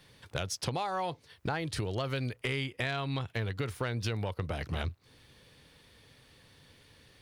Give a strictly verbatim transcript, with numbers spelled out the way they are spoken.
That's tomorrow, nine to eleven a.m. And a good friend, Jim, welcome back, man.